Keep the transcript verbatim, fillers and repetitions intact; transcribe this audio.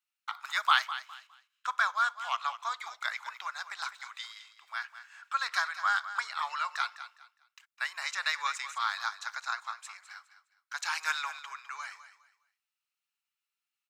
มันเยอะไปก็แปลว่าพอร์ตเราก็อยู่กับไอ้หุ้นตัวนั้นเป็นหลักอยู่ดีถูกไหมก็เลยกลายเป็นว่าไม่เอาแล้วกันไหนๆจะ diversify แล้วจะกระจายความเสี่ยงแล้วกระจายเงินลงทุนด้วย